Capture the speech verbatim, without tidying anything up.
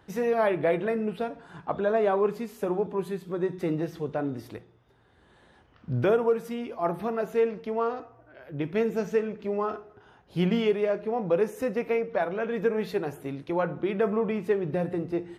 गाईडलाईननुसार आपल्याला यावर्षी सर्व प्रोसेसमध्ये चेंजेस होताना दिसले. दरवर्षी ऑर्फन असेल किंवा डिफेन्स असेल किंवा हिली एरिया किंवा बरेचसे जे काही पॅरलल रिझर्वेशन असतील किंवा पीडब्ल्यूडीच्या विद्यार्थ्यांचे